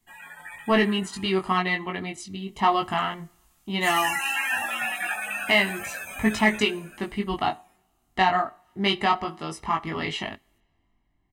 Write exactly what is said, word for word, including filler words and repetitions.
what it means to be Wakandan, what it means to be Talokan, you know, and protecting the people that that are make up of those population.